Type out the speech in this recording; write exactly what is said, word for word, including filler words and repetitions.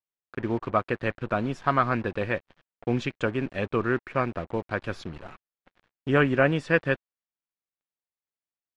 그리고 그 밖의 대표단이 사망한 데 대해 공식적인 애도를 표한다고 밝혔습니다. 이어 이란이 새 대